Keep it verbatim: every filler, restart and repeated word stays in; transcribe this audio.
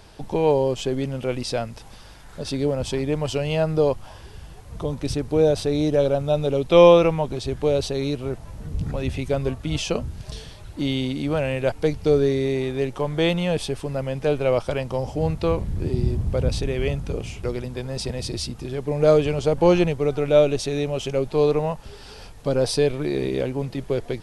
Poco se vienen realizando, así que bueno, seguiremos soñando con que se pueda seguir agrandando el autódromo, que se pueda seguir modificando el piso y, y bueno, en el aspecto de, del convenio es fundamental trabajar en conjunto eh, para hacer eventos, lo que la Intendencia necesite. O sea, por un lado ellos nos apoyen y por otro lado les cedemos el autódromo para hacer eh, algún tipo de espectáculo.